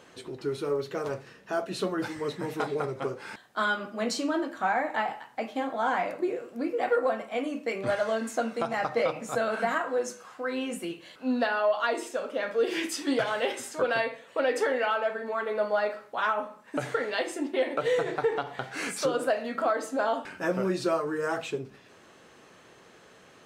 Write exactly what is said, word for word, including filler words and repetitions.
School too, so I was kind of happy somebody from West Milford won it. But um, when she won the car, I I can't lie, we we've never won anything, let alone something that big. So that was crazy. No, I still can't believe it, to be honest. When I when I turn it on every morning, I'm like, wow, it's pretty nice in here. Still has that new car smell. Emily's uh, reaction.